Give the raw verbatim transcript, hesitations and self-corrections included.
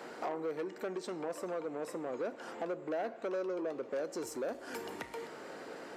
அவங்க health condition மோசமாக மோசமாக அந்த பிளாக் கலரில் உள்ள அந்த பேச்சஸில்